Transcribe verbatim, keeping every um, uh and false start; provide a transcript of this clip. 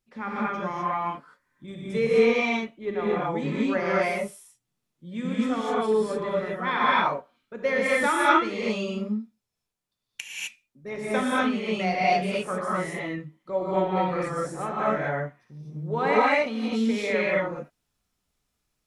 come drunk, you didn't, you know, regress, you chose to go a different route. But there's something, there's something that makes a person go one way versus another. What can you share with